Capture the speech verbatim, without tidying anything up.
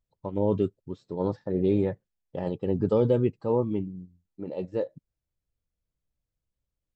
خنادق واسطوانات حديدية. يعني كان الجدار ده بيتكون من من أجزاء.